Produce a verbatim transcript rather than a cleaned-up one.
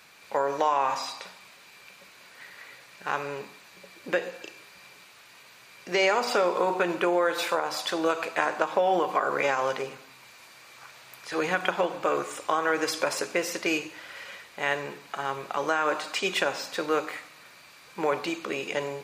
or lost. Um, but they also open doors for us to look at the whole of our reality. So we have to hold both, honor the specificity and um, allow it to teach us to look more deeply and